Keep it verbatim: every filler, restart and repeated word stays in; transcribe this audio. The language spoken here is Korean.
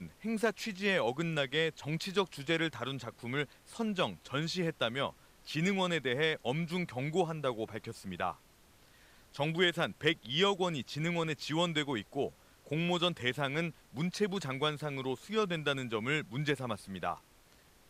행사 취지에 어긋나게 정치적 주제를 다룬 작품을 선정, 전시했다며 진흥원에 대해 엄중 경고한다고 밝혔습니다. 정부 예산 백이억 원이 진흥원에 지원되고 있고 공모전 대상은 문체부 장관상으로 수여된다는 점을 문제 삼았습니다.